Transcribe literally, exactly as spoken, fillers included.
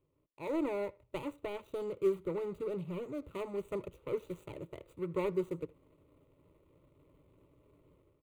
All in all, fast fashion is going to inherently come with some atrocious side effects, regardless of the